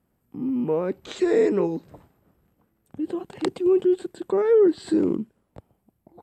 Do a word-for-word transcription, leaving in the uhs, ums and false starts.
my channel. We thought to hit two hundred subscribers soon.